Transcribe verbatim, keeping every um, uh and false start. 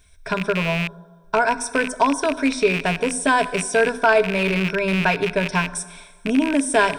comfortable. Our experts also appreciate that this set is certified made in green by Ecotex, meaning the set